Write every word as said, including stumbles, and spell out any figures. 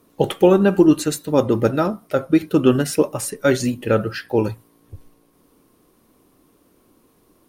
Odpoledne budu cestovat do Brna, tak bych to donesl asi až zítra do školy.